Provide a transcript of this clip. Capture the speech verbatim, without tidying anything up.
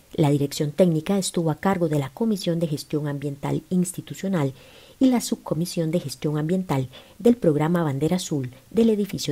La dirección técnica estuvo a cargo de la Comisión de Gestión Ambiental Institucional y la Subcomisión de Gestión Ambiental del Programa Bandera Azul del edificio